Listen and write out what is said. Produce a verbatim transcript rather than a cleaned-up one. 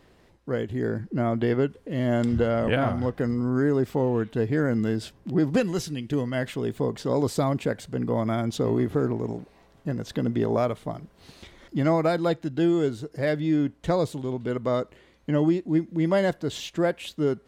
right here now, David, and uh, yeah. I'm looking really forward to hearing these. We've been listening to them, actually, folks. All the sound checks have been going on, so we've heard a little, and it's going to be a lot of fun. You know, what I'd like to do is have you tell us a little bit about, you know, we, we, we might have to stretch the